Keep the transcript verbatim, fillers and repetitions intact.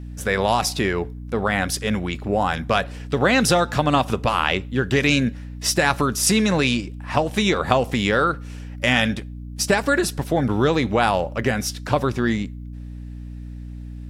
They lost to the Rams in week one, but the Rams are coming off the bye. You're getting Stafford seemingly healthy or healthier, and Stafford has performed really well against cover three